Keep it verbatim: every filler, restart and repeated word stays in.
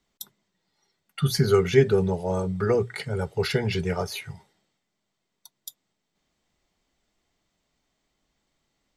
Tous ces objets donneront un bloc à la prochaine génération.